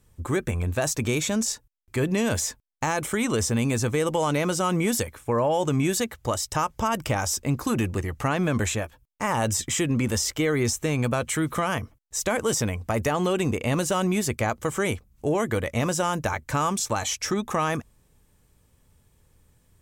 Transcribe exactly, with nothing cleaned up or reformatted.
Gripping investigations? Good news. Ad-free listening is available on Amazon Music for all the music plus top podcasts included with your Prime membership. Ads shouldn't be the scariest thing about true crime. Start listening by downloading the Amazon Music app for free or go to amazon.com slash true crime.